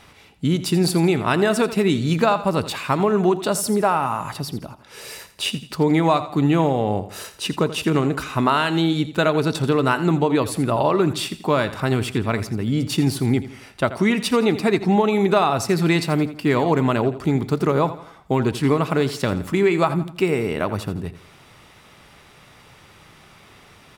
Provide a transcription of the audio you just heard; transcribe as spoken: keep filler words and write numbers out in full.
이진숙님, 안녕하세요 테디. 이가 아파서 잠을 못 잤습니다 하셨습니다. 치통이 왔군요. 치과 치료는 가만히 있다라고 해서 저절로 낫는 법이 없습니다. 얼른 치과에 다녀오시길 바라겠습니다. 이진숙님. 자, 구일칠오님, 테디 굿모닝입니다. 새소리에 잠이 깨요. 오랜만에 오프닝부터 들어요. 오늘도 즐거운 하루의 시작은 프리웨이와 함께 라고 하셨는데